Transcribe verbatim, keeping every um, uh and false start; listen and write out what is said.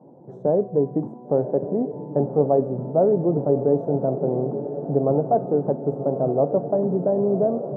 Shape, they fit perfectly and provides very good vibration dampening. The manufacturer had to spend a lot of time designing them,